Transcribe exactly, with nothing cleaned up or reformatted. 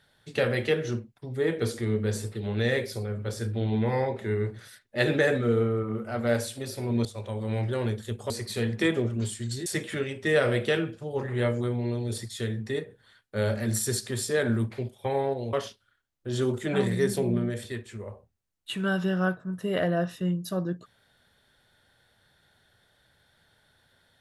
qu'avec elle, je pouvais, parce que bah, c'était mon ex, on avait passé de bons moments, que elle-même euh, avait assumé son homosexualité, on s'entend vraiment bien, on est très proche de sexualité, donc je me suis dit, sécurité avec elle pour lui avouer mon homosexualité. Euh, elle sait ce que c'est, elle le comprend. Moi, je- j'ai aucune Ah raison de me oui, méfier, tu vois. tu m'avais raconté, elle a fait une sorte de